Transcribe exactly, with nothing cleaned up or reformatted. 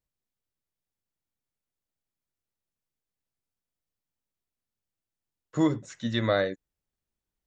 Putz, que demais.